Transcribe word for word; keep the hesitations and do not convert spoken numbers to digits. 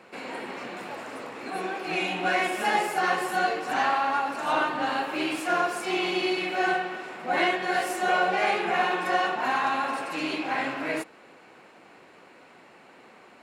Looking westwards as looked out on the feast of Stephen, when the snow lay round about, deep and crisp.